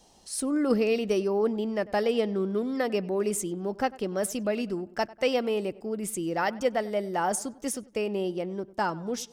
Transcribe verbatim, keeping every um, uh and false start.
ಸುಳ್ಳು ಹೇಳಿದೆಯೋ ನಿನ್ನ ತಲೆಯನ್ನು ನುಣ್ಣಗೆ ಬೋಳಿಸಿ ಮುಖಕ್ಕೆ ಮಸಿ ಬಳಿದು ಕತ್ತೆಯ ಮೇಲೆ ಕೂರಿಸಿ ರಾಜ್ಯದಲ್ಲೆಲ್ಲ ಸುತ್ತಿಸುತ್ತೇನೆ ಎನ್ನುತ್ತಾ ಮುಷ್ಟಿ